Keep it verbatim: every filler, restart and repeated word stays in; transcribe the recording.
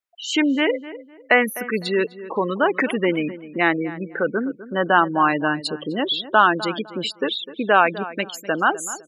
Şimdi en sıkıcı konu da kötü deneyim. Yani bir kadın neden muayeneden çekinir? Daha önce gitmiştir, bir daha gitmek istemez